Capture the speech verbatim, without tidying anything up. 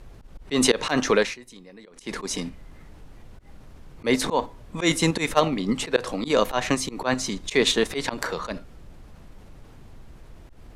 并且判处了十几年的有期徒刑。没错，未经对方明确的同意而发生性关系确实非常可恨。